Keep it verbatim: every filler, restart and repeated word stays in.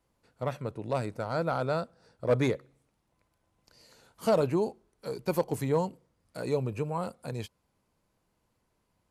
رحمة الله تعالى على ربيع. خرجوا اتفقوا في يوم يوم الجمعة أن